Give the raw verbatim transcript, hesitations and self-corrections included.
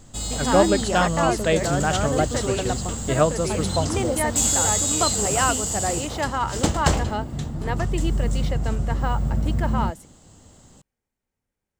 As God looks down on our state and national legislatures, He holds us responsible. नवतिः प्रतिशतं तः अधिकः आसीत्.